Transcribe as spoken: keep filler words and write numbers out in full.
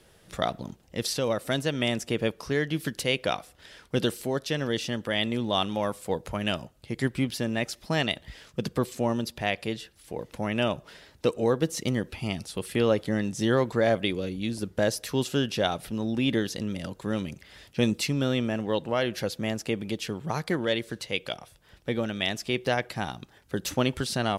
problem? If so, our friends at Manscaped have cleared you for takeoff with their fourth generation and brand new Lawnmower four point oh. Kick your pubes to the next planet with the Performance Package four point oh. The orbits in your pants will feel like you're in zero gravity while you use the best tools for the job from the leaders in male grooming. Join the two million men worldwide who trust Manscaped and get your rocket ready for takeoff by going to manscaped dot com for twenty percent off